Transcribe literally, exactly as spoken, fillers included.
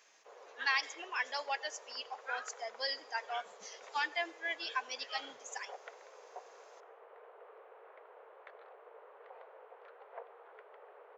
Maximum underwater speed of was double that of contemporary American design.